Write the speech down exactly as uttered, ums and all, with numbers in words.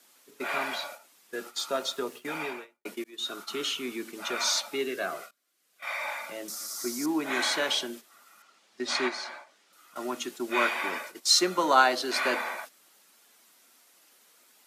it becomes, that starts to accumulate. They give you some tissue, you can just spit it out. And for you in your session, this is, I want you to work with. It symbolizes that